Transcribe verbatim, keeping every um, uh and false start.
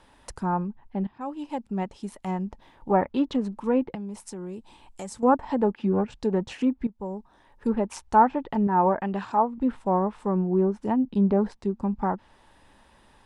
come and how he had met his end were each as great a mystery as what had occurred to the three people who had started an hour and a half before from Willesden in those two compartments.